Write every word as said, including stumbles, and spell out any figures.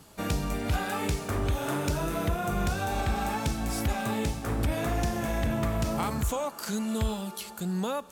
Volgende nootje kan me